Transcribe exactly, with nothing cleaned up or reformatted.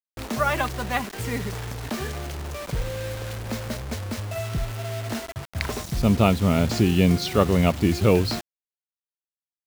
Right off the bat too. Sometimes when I see Yin struggling up these hills,